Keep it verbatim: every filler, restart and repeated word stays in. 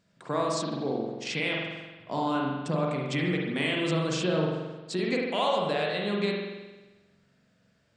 Cross Super Bowl champ on talking. Jim McMahon was on the show. So you get all of that, and you'll get